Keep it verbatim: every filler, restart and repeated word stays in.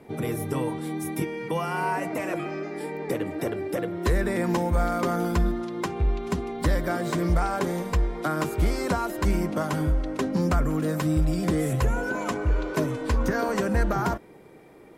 Presto, stick boy, tell him, tell him, tell him, tell him. Tele mubaba, jega shimbale, askila skipa, mbalule zilile. Tell your neighbor.